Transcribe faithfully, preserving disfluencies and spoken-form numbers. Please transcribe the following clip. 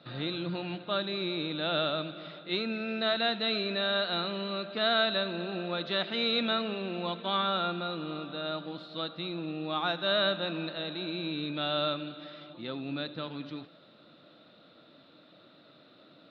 فَمَهِّلْهُمْ قَلِيلًا إِنَّ لَدَيْنَا أَنكَالًا وَجَحِيمًا وَطَعَامًا ذَا غُصَّةٍ وَعَذَابًا أَلِيمًا يَوْمَ تَرْجُفُ